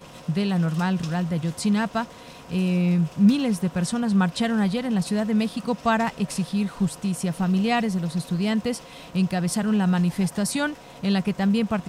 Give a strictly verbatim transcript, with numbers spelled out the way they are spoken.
de la Normal Rural de Ayotzinapa. Eh, miles de personas marcharon ayer en la Ciudad de México para exigir justicia. Familiares de los estudiantes encabezaron la manifestación en la que también participaron